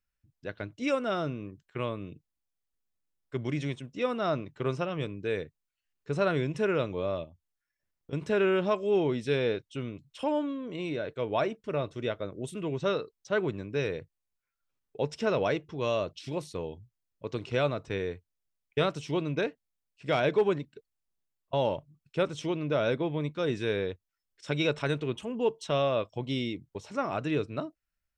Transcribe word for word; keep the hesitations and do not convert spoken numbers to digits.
약간 뛰어난 그런 그 무리 중에 좀 뛰어난 그런 사람이었는데 그 사람이 은퇴를 한 거야. 은퇴를 하고 이제 좀 처음이 약간 와이프랑 둘이 약간 오순도고 살 살고 있는데 어떻게 하다 와이프가 죽었어. 어떤 개한테 걔한테 죽었는데 걔가 알고 보니까 어 걔한테 죽었는데 알고 보니까 이제 자기가 다녔던 그 청부업차 거기 뭐 사장 아들이었나?